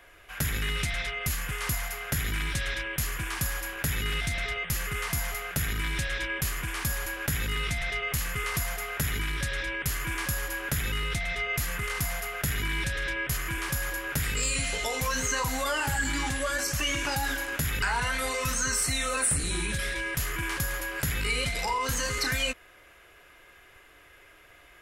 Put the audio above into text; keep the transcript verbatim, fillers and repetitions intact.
It was a dream.